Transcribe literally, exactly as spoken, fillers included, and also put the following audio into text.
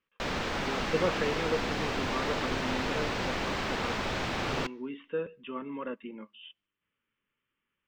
La seva feina va ser retomada per un membre del nostre grup, el lingüista Joan Moratinos.